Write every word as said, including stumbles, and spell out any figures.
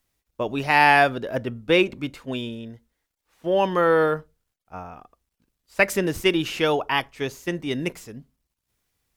but we have a debate between former uh, Sex and the City show actress Cynthia Nixon